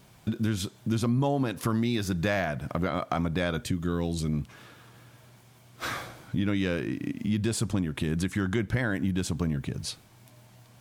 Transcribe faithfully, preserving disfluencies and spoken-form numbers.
There's there's a moment for me as a dad. I've got, I'm a dad of two girls, and you know, you you discipline your kids. If you're a good parent, you discipline your kids.